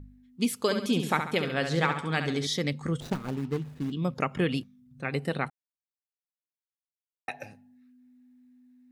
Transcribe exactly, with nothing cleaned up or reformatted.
Visconti infatti aveva girato una delle scene cruciali del film proprio lì, tra le terrazze.